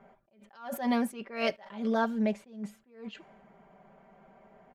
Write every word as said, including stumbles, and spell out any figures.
It's also no secret that I love mixing spiritual